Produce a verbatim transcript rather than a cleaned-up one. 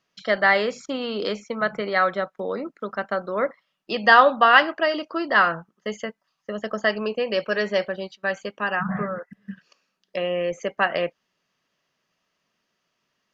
que é dar esse, esse material de apoio para o catador e dar um bairro para ele cuidar. Não sei se, se você consegue me entender. Por exemplo, a gente vai separar por... É, separ, é,